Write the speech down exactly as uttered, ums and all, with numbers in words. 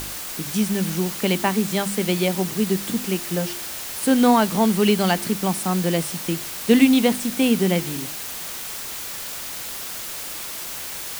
Les dix-neuf jours que les Parisiens s'éveillèrent au bruit de toutes les cloches, sonnant à grande volée dans la triple enceinte de la cité, de l'université et de la ville.